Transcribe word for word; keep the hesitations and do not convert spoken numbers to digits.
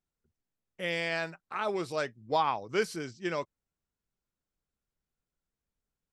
And I was like, wow, this is, you know,